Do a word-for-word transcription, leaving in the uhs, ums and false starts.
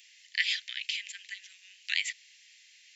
I help out in camp sometimes lor but it's